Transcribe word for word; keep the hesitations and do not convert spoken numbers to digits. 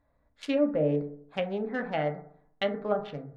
She obeyed, hanging her head and blushing.